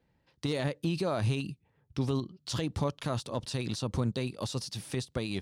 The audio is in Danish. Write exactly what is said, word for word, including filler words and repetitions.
Det er ikke at have, du ved, tre podcast-optagelser på en dag, og så til fest bagefter.